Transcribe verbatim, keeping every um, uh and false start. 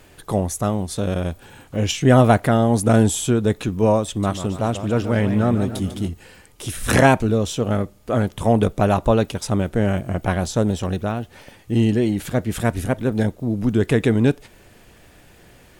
Constance, euh, je suis en vacances dans le sud de Cuba, je marche sur une plage, puis là, je vois un homme là, qui, qui, qui frappe là, sur un, un tronc de palapa là, qui ressemble un peu à un, un parasol, mais sur les plages. Et là, il frappe, il frappe, il frappe. Là, d'un coup, au bout de quelques minutes,